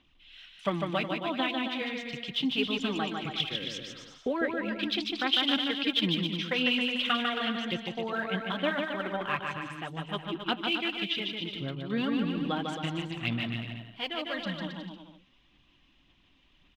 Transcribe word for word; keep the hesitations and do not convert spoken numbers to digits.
From white wall dining chairs to kitchen tables and light fixtures. Or you can just freshen up your kitchen with trays, counter lamps, decor, and other affordable accents that will help you update your kitchen into a room you love spending time in. Head over to